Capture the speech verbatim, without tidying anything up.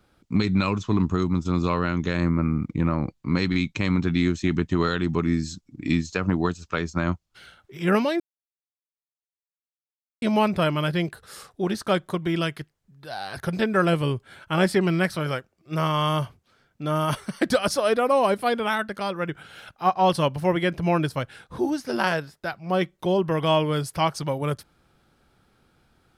made noticeable improvements in his all-round game, and you know, maybe came into the U F C a bit too early, but he's he's definitely worth his place now. He reminds me him one time, and I think, oh, this guy could be like a uh, contender level, and I see him in the next one, he's like, nah, nah. So I don't know. I find it hard to call it ready. Uh, also, before we get into more on this fight, who is the lad that Mike Goldberg always talks about when it's